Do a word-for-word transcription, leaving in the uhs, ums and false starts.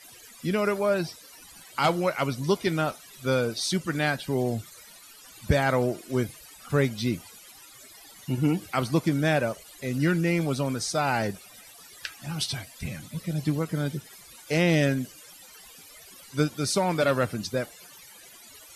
You know what it was? I, w- I was looking up the Supernatural battle with Craig G. Mm-hmm. I was looking that up, and your name was on the side. And I was like, damn, what can I do? What can I do? And the the song that I referenced, that